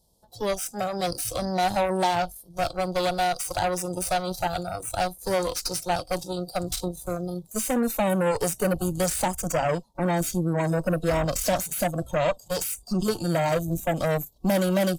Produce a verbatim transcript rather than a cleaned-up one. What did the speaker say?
happiest moments in my whole life, that when they announced that I was in the semi-finals, I feel it's just like a dream come true for me. The semi-final is going to be this Saturday on I T V one. We're going to be on, it starts at seven o'clock. It's completely live in front of many, many